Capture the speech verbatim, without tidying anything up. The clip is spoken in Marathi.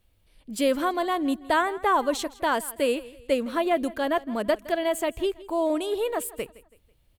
जेव्हा मला नितांत आवश्यकता असते तेव्हा या दुकानात मदत करण्यासाठी कोणीही नसते.